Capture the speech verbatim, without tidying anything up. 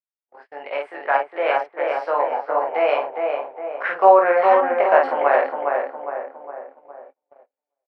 무슨 S라 S레 써 그런데 그거를 하는 데가 정말 정말 정말